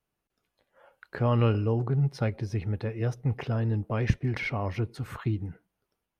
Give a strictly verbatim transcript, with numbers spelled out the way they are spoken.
Colonel Logan zeigte sich mit der ersten kleinen Beispielcharge zufrieden.